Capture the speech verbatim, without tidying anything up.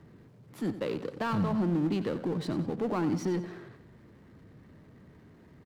自卑的，大家都很努力的过生活，不管你是